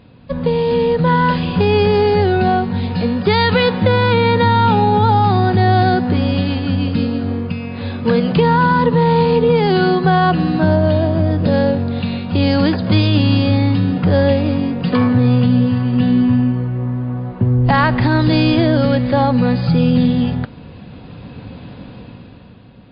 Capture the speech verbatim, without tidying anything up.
Be my hero and everything I wanna be. When God made you my mother, He was being good to me. I come to you with all my secrets.